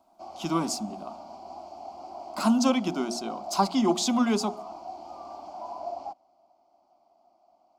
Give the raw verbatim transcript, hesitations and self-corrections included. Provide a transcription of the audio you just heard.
기도했습니다. 간절히 기도했어요. 자기 욕심을 위해서